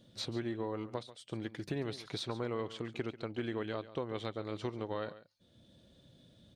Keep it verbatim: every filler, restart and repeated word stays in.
saab ülikool vastutustundlikelt inimestelt, kes on oma elu jooksul kirjutanud ülikooli atoomiosakonnas surnuga